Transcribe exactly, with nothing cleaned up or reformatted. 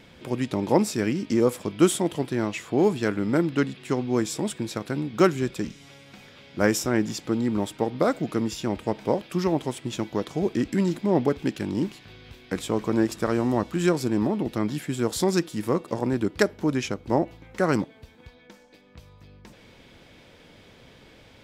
produite en grande série et offre deux cent trente et un chevaux via le même deux litres turbo essence qu'une certaine Golf G T I. La S un est disponible en Sportback ou comme ici en trois portes, toujours en transmission quattro et uniquement en boîte mécanique. Elle se reconnaît extérieurement à plusieurs éléments dont un diffuseur sans équivoque orné de quatre pots d'échappement carrément.